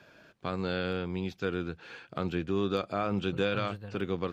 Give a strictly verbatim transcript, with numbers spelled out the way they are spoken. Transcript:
pan minister Andrzej Duda, Andrzej Dera, Andrzej Dera. którego bardzo